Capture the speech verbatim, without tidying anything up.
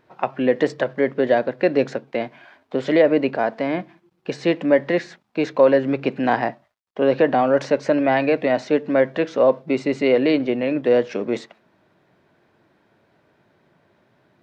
आप latest update पे जा कर के देख सकते हैं। तो इसलिए अभी दिखाते हैं कि सीट मैट्रिक्स किस कॉलेज में कितना है। तो देखिए डाउनलोड सेक्शन में आएंगे तो यहाँ seat matrix of B C C L E engineering दो हज़ार चौबीस